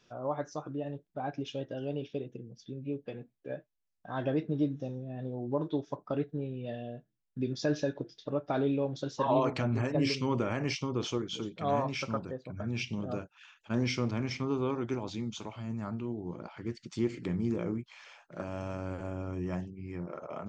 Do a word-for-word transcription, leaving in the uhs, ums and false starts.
آه، واحد صاحبي يعني بعت لي شوية أغاني لفرقة المصريين دي، وكانت آه، عجبتني جدا يعني، وبرضه فكرتني آه، بمسلسل كنت اتفرجت عليه اللي هو مسلسل اه ريفو، كان كان هاني بيتكلم. شنودة، هاني شنودة سوري سوري كان اه هاني افتكرت شنودة اسمه كان فعلا. هاني اه. شنودة. هاني شنودة هاني شنودة ده راجل عظيم بصراحة، يعني عنده حاجات كتير جميلة قوي. آه يعني